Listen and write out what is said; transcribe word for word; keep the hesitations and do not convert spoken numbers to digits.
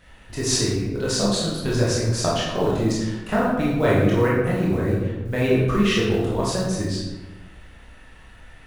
To see that a substance possessing such qualities cannot be weighed or in any way made appreciable to our senses.